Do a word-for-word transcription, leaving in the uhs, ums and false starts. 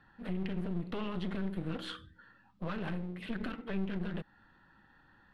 painted the mythological figures, while Hilker painted the